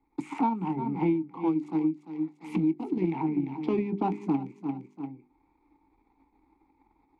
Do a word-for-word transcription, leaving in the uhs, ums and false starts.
三係氣蓋世，時不利係追不逝。